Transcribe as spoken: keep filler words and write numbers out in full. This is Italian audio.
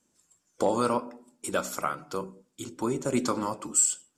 Povero ed affranto, il poeta ritornò a Tus.